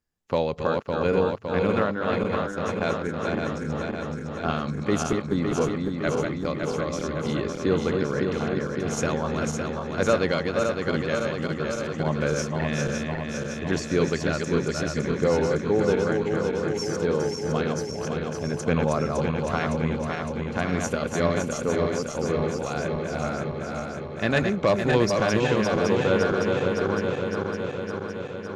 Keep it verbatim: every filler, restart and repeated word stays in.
fall apart. Fall apart. I know their underlying process has been that. Um, basically, what we have felt this race, it feels like the right time to sell on less. I thought they got good. I thought they got good. Columbus, and it just feels like that's where this is going to go. A goal differential is still minus one, and it's been a lot of timely, timely stuff. The offense still looks a little flat, and I think Buffalo's kind of shown a little better.